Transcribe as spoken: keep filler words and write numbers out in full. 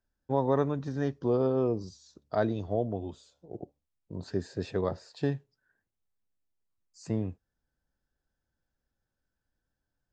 Agora no Disney Plus, Alien Romulus. ou- Não sei se você chegou a assistir. Sim.